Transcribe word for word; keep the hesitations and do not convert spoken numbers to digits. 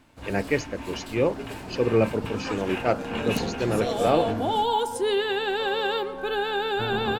En aquesta qüestió, sobre la proporcionalitat del sistema electoral,